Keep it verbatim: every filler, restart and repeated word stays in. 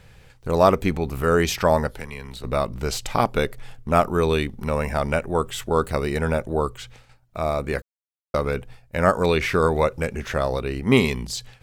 There are a lot of people with very strong opinions about this topic, not really knowing how networks work, how the internet works, uh, the economics of it, and aren't really sure what net neutrality means.